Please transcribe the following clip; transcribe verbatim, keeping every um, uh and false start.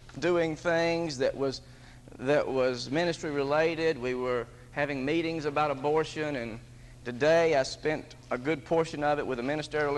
doing things that was, that was ministry related. We were having meetings about abortion, and today I spent a good portion of it with a ministerial